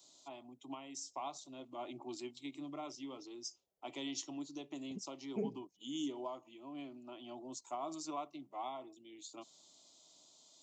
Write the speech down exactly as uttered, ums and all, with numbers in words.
é muito mais fácil, né? Inclusive do que aqui no Brasil, às vezes. Aqui a gente fica muito dependente só de rodovia ou avião, em, em alguns casos, e lá tem vários meios de transporte.